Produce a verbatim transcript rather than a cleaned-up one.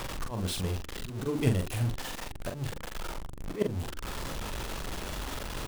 Promise me you'll go in it and, and win.